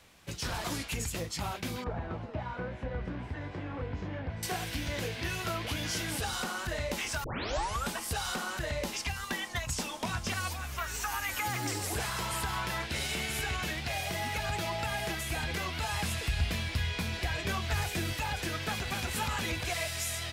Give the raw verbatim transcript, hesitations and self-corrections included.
Quickest hedgehog around. Got ourselves a situation. Stuck in a new location. Sonic, Sonic, he's coming next, so watch out for Sonic X. Sonic, Sonic, gotta go fast, gotta go fast, gotta go faster, faster, faster, faster, Sonic X.